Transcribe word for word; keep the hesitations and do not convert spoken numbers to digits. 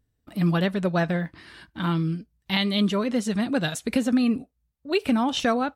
in whatever the weather, um, and enjoy this event with us. Because, I mean, we can all show up